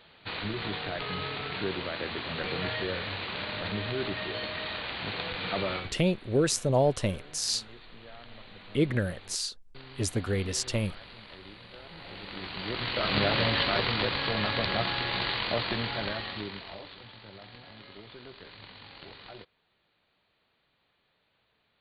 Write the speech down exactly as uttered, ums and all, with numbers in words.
Möglichkeiten für die Weiterentwicklung der Bundeswehr noch nicht nötig wären. Aber taint worse than all taints. Ignorance is the greatest taint. Die roten starken Jahrgänge scheiden jetzt so nach und nach aus dem Verleihsleben aus und hinterlassen eine große Lücke, wo alle